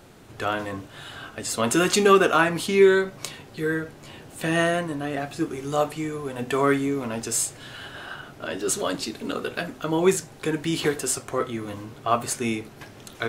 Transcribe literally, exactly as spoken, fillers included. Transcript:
done, and I just wanted to let you know that I'm here, your fan, and I absolutely love you and adore you, and I just I just want you to know that I'm, I'm always gonna be here to support you, and obviously I